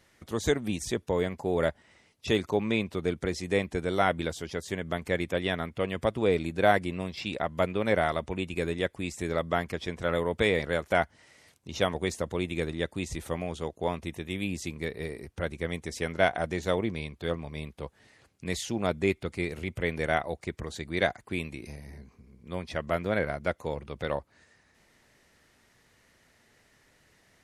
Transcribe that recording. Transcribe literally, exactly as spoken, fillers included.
altro servizio. E poi ancora c'è il commento del presidente dell'A B I, l'Associazione Bancaria Italiana, Antonio Patuelli. Draghi non ci abbandonerà, la politica degli acquisti della Banca Centrale Europea. In realtà, diciamo, questa politica degli acquisti, il famoso quantitative easing, eh, praticamente si andrà ad esaurimento, e al momento nessuno ha detto che riprenderà o che proseguirà, quindi eh, non ci abbandonerà, d'accordo, però